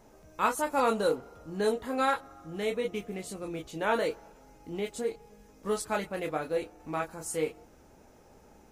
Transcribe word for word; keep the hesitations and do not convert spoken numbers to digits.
आशा खालामदों नोंथाङा नैबे डेफिनेशनखौ मिथिनानै निश्चय बुर्ज खलिफानि बागै माखासे